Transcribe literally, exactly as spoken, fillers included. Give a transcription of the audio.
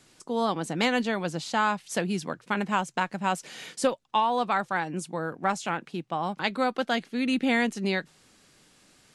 school and was a manager, was a chef. So he's worked front of house, back of house. So all of our friends were restaurant people. I grew up with like foodie parents in New York.